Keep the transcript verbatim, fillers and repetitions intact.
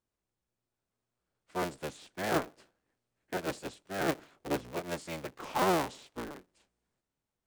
Friends, the Spirit, hear this, the Spirit was witnessing the Carl Spirit.